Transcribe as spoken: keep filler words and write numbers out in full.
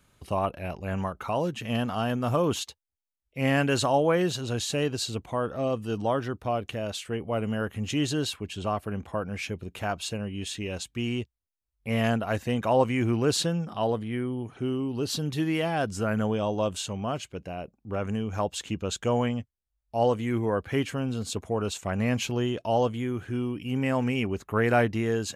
Thought at Landmark College, and I am the host. And as always, as I say, this is a part of the larger podcast, Straight White American Jesus, which is offered in partnership with Cap Center U C S B. And I thank all of you who listen, all of you who listen to the ads that I know we all love so much, but that revenue helps keep us going. All of you who are patrons and support us financially, all of you who email me with great ideas